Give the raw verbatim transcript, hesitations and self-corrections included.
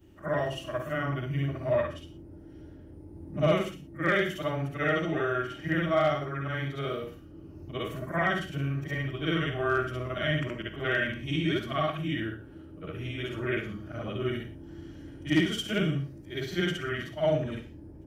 Cross are found in human hearts. Most gravestones bear the words, "Here lie the remains of," but from Christ's tomb came the living words of an angel declaring, "He is not here, but he is risen." Hallelujah. Jesus' tomb is history's only